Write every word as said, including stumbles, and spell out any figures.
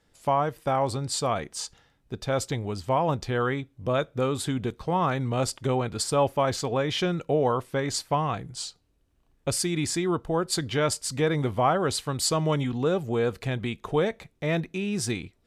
five thousand sites. The testing was voluntary, but those who decline must go into self-isolation or face fines. A C D C report suggests getting the virus from someone you live with can be quick and easy.